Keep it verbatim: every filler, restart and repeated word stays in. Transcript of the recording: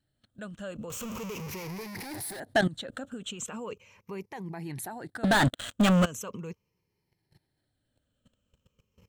đồng thời bổ sung quy định về liên kết giữa tầng trợ cấp hưu trí xã hội với tầng bảo hiểm xã hội cơ bản nhằm mở rộng đối